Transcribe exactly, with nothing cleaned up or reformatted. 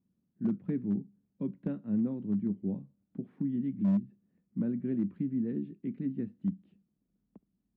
Le prévôt obtint un ordre du roi pour fouiller l'église, malgré les privilèges ecclésiastiques.